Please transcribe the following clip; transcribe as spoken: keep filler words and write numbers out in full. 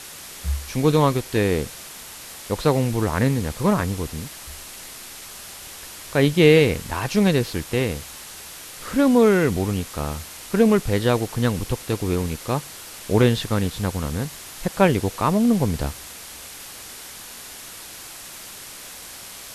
중고등학교 때 역사 공부를 안 했느냐? 그건 아니거든요. 그러니까 이게 나중에 됐을 때 흐름을 모르니까, 흐름을 배제하고 그냥 무턱대고 외우니까 오랜 시간이 지나고 나면 헷갈리고 까먹는 겁니다.